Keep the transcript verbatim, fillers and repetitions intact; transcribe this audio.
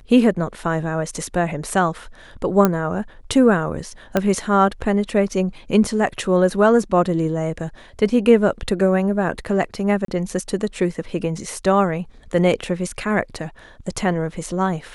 He had not five hours to spare himself, but one hour, two hours, of his hard, penetrating, intellectual as well as bodily labour did he give up to going about collecting evidence as to the truth of Higgins's story, the nature of his character, the tenor of his life.